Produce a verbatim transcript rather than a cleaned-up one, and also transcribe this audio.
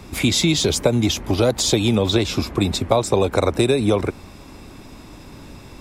edificis estan disposats seguint els eixos principals de la carretera i el